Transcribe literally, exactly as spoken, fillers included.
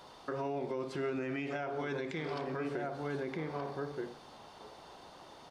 home, go through, and they meet halfway. They came out perfect. Halfway, they came out perfect.